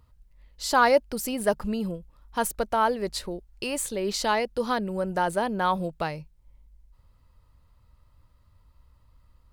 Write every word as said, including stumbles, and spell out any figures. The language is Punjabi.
ਸ਼ਾਇਦ ਤੁਸੀਂ ਜ਼ਖ਼ਮੀ ਹੋ, ਹਸਪਤਾਲ ਵਿੱਚ ਹੋ, ਇਸ ਲਈ ਸ਼ਾਇਦ ਤੁਹਾਨੂੰ ਅੰਦਾਜ਼ਾ ਨਾ ਹੋ ਪਾਏ।